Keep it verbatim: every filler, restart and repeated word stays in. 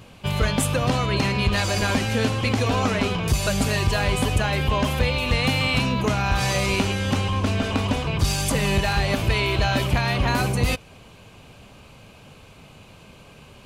Different story, and you never know, it could be gory, but today's the day for feeling great. Today I feel okay, how do